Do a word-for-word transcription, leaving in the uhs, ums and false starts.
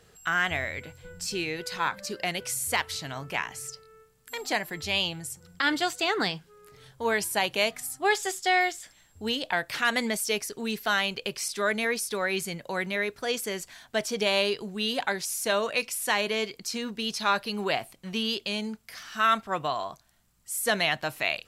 Honored to talk to an exceptional guest. I'm Jennifer James. I'm Jill Stanley. We're psychics. We're sisters. We are common mystics. We find extraordinary stories in ordinary places. But today we are so excited to be talking with the incomparable Samantha Fay.